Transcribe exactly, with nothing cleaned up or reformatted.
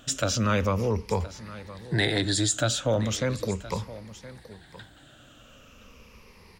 Estas naiva vulpo, ne existas homo sen culpo.